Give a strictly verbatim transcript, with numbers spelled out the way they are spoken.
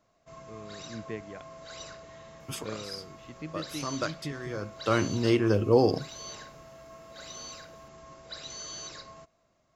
uh, Imperia. For uh, us. But some bacteria don't need it at all.